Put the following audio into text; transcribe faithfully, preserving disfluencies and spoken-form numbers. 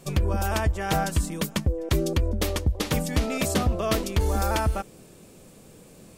you are just you. If you need somebody, wapa.